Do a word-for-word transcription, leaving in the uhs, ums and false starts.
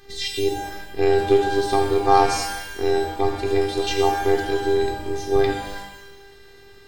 existir. Uh, toda a relação da base, uh, quando tivemos a região coberta de nevoeiro,